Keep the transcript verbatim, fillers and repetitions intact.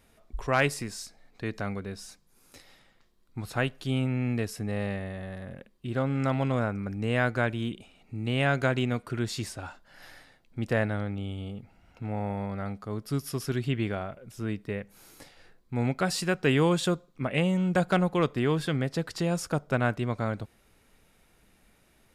crisis という単語です。もう最近ですね、いろんなものが値上がり、値上がりの苦しさみたいなのに、もうなんかうつうつとする日々が続いて、もう昔だったら洋書、まあ、円高の頃って洋書めちゃくちゃ安かったなって今考えると、